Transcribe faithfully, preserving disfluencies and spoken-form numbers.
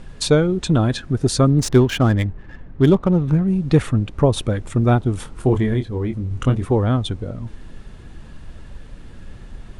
So tonight, with the sun still shining, we look on a very different prospect from that of forty-eight or even twenty-four hours ago.